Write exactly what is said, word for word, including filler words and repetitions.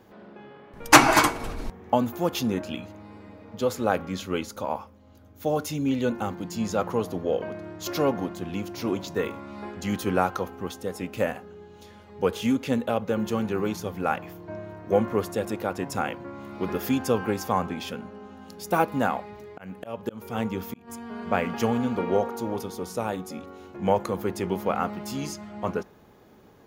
Unfortunately, just like this race car, forty million amputees across the world struggle to live through each day due to lack of prosthetic care. But you can help them join the race of life, one prosthetic at a time, with the Feet of Grace Foundation. Start now and help them find your feet by joining the walk towards a society more comfortable for amputees on the